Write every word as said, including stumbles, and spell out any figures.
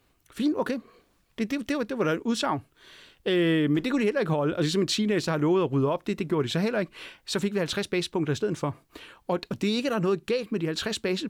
Fint, okay. Det, det, det, var, det var da et udsagn. Øh, men det kunne de heller ikke holde. Altså, som en teenager har lovet at rydde op, det, det gjorde de så heller ikke. Så fik vi halvtreds basispunkter i stedet for. Og, og det er ikke, der er noget galt med de halvtreds